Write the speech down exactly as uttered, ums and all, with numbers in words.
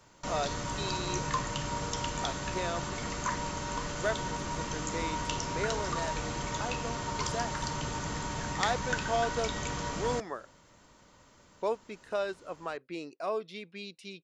uh, key, uh, him, references have been made to male anatomy I don't possess. I've been called a groomer, both because of my being L G B T